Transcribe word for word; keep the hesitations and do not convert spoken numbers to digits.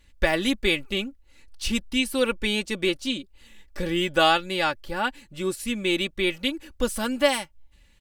पैह्‌ली पेंटिंग छित्ती सौ रपेंऽ च बेची। खरीददार ने आखेआ जे उस्सी मेरी पेंटिंग पसंद ऐ!